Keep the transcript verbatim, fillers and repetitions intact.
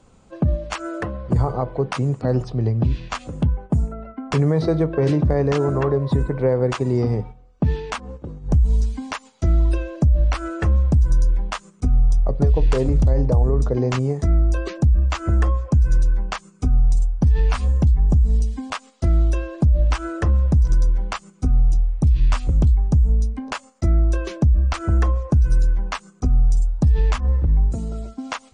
यहाँ आपको तीन फाइल्स मिलेंगी। इनमें से जो पहली फाइल है वो नोड एम सी यू के ड्राइवर के लिए है। अपने को पहली फाइल डाउनलोड कर लेनी है।